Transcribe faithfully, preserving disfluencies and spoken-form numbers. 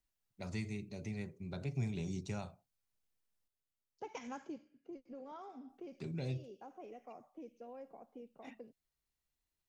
Đầu tiên thì đầu tiên là bạn biết nguyên liệu gì chưa? Chắc chắn là thịt thịt đúng không? Thịt Đúng rồi. gì? Tao thấy là có thịt rồi, có thịt, có từng